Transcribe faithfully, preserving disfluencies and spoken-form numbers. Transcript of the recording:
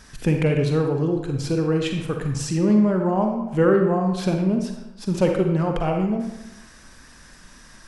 Think I deserve a little consideration for concealing my wrong, very wrong sentiments, since I couldn't help having them?